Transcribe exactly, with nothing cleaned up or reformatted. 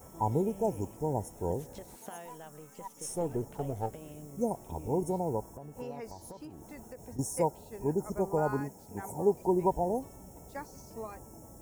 আমেৰিকা যুক্তৰাষ্ট্ৰৰ বিশ্ব দেশসমূহক ইয়াৰ আৱৰ্জনা ৰপ্তানি কৰাৰ পাছতো বিশ্বক প্ৰদূষিত কৰা বুলি দোষাৰোপ কৰিব পাৰে